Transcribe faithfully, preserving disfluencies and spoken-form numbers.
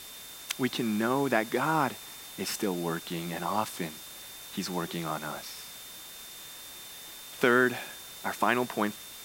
we can know that God is still working, and often he's working on us. Third, our final point